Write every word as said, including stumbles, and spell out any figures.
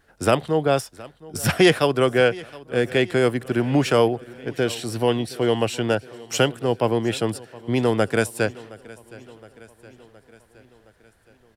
Zamknął gaz, zajechał drogę K K-owi, który musiał też zwolnić swoją maszynę. Przemknął Paweł Miesiąc, minął na kresce.